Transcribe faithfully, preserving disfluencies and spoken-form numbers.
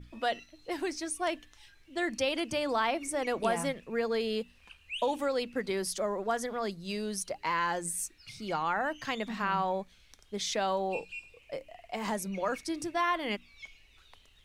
but it was just like their day-to-day lives, and it wasn't yeah. really overly produced, or it wasn't really used as P R, kind of mm-hmm. how the show has morphed into that. And it